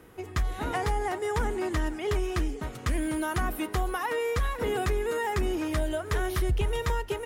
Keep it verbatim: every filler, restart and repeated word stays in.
Elle me one in a million. Nana fit to marry me, oh baby, baby, you love me. She give me more, give me